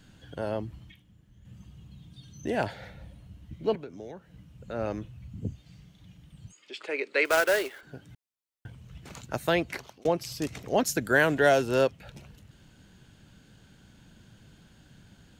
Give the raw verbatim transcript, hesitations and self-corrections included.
Um, yeah, a little bit more. Um, just take it day by day. I think once it, once the ground dries up,